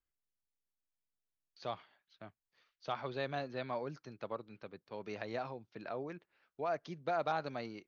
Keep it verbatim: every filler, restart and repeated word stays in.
صح صح صح. وزي ما زي ما قلت انت برضو، انت بت هو بيهيئهم في الاول، واكيد بقى بعد ما ي...